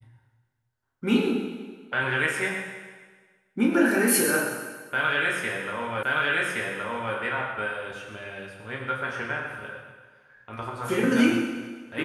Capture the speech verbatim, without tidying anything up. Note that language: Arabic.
مين؟ مين بلغاريسيا ده؟ فان غاليسيا اللي هو فان غاليسيا اللي هو بيلعب شمال، اسمه ايه، مدافع شمال في، عنده في خمسة وعشرين ريال سنة. مدريد؟